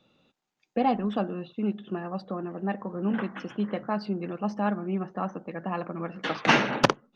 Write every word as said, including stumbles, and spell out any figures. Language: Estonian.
Perede usaldusest sünnitusmaja vastu annavad märku ka numbrid, sest I T K-s sündinud laste arv on viimaste aastatega tähelepanuväärselt kasvanud.